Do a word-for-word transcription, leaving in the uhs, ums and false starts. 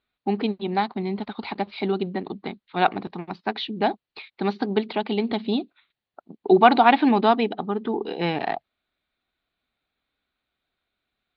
ممكن يمنعك من إن أنت تاخد حاجات حلوة جدًا قدّام، فلأ ما تتمسكش بده، تمسّك بالtrack اللي أنت فيه، وبرضه عارف الموضوع بيبقى برضه آآ